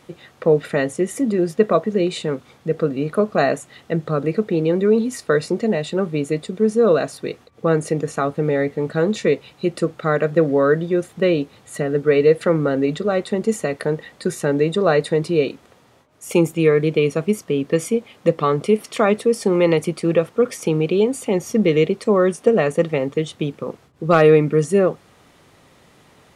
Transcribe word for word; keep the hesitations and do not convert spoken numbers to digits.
Pope Francis seduced the population, the political class, and public opinion during his first international visit to Brazil last week. Once in the South American country, he took part of the World Youth Day, celebrated from Monday, July twenty-second to Sunday, July twenty-eighth. Since the early days of his papacy, the pontiff tried to assume an attitude of proximity and sensibility towards the less advantaged people. While in Brazil,